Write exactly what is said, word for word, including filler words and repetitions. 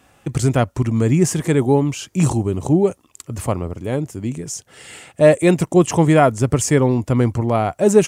apresentado por Maria Cerqueira Gomes e Ruben Rua, de forma brilhante, diga-se. Uh, entre outros convidados apareceram também por lá as